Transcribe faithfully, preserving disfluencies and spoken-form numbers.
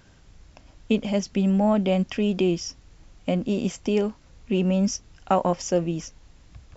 it has been more than three days and it is still remains out of service